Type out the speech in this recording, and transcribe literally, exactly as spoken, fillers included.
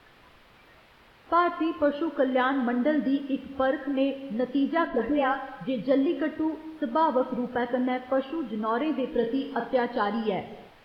भारती पशु कल्याण मंडल दी इक परख ने नतीजा कड्ढेआ जे जल्लीकट्टू सभावक रूपै कन्नै पशु जनौरें दे प्रति अत्याचारी ऐ।